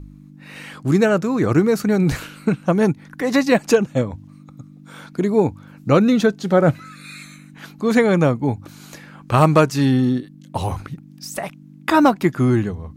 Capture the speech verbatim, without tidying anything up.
우리나라도 여름의 소년들 하면 꾀재재하잖아요. 그리고 런닝셔츠 바람 그거 생각나고 반바지 어, 새까맣게 그으려고